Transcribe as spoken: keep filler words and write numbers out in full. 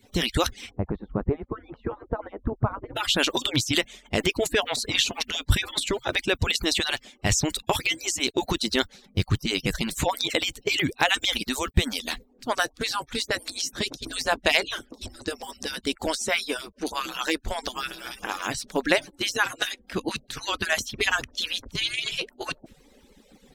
territoire, que ce soit téléphonique, sur internet ou par démarchage au domicile. Des conférences et échanges de prévention avec la police nationale sont organisés au quotidien. Écoutez Catherine Fournier, elle est élue à la mairie de Volpénil. On a de plus en plus d'administrés qui nous appellent, qui nous demandent des conseils pour répondre à ce problème. Des arnaques autour de la cyberactivité, autour